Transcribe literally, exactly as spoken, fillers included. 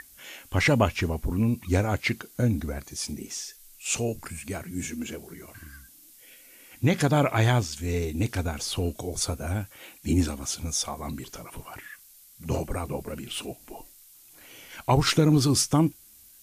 Paşabahçe vapurunun yarı açık ön güvertesindeyiz. Soğuk rüzgar yüzümüze vuruyor. Ne kadar ayaz ve ne kadar soğuk olsa da deniz havasının sağlam bir tarafı var. Dobra dobra bir soğuk bu. Avuçlarımızı ısıtan